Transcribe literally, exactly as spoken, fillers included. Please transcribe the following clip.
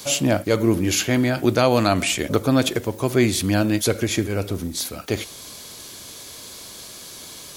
jak również chemia, udało nam się dokonać epokowej zmiany w zakresie ratownictwa.